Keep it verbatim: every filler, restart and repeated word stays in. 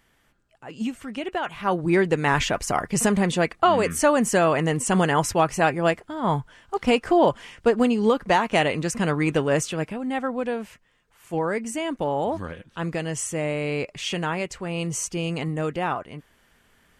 you forget about how weird the mashups are, because sometimes you're like, oh, mm. it's so-and-so, and then someone else walks out. You're like, oh, okay, cool. But when you look back at it and just kind of read the list, you're like, I would never would have, for example, right. I'm going to say Shania Twain, Sting, and No Doubt. And